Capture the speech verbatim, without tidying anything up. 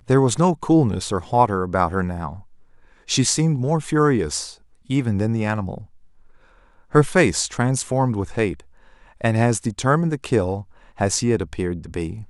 There was no coolness or hauteur about her now. She seemed more furious even than the animal. Her face transformed with hate, and as determined to kill as he had appeared to be.